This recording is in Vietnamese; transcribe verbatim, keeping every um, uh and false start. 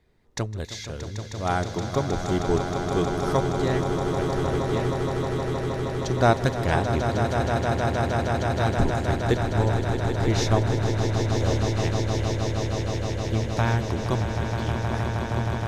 Trong lịch sử và cũng có một vị bụt vượt không gian và thời gian. Chúng ta tất cả đều là tích môn khi sống. Nhưng ta cũng có một